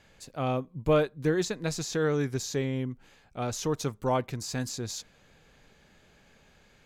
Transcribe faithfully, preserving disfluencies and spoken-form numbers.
Uh, but there isn't necessarily the same uh, sorts of broad consensus.